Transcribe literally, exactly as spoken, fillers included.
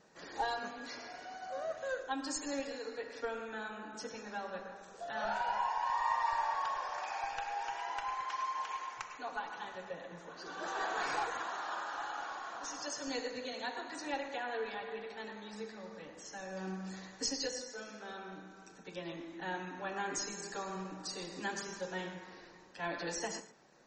Um, I'm just going to read a little bit from um, Tipping the Velvet. Um, not that kind of bit, unfortunately. This is just from near the beginning. I thought because we had a gallery, I'd read a kind of musical bit. So um, this is just from um, the beginning, um, when Nancy's gone to Nancy's the main character. It's set